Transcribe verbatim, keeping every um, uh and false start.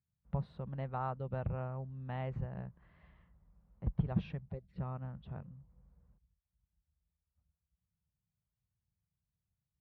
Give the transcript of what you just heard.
posso, me ne vado per un mese e ti lascio in pensione, cioè,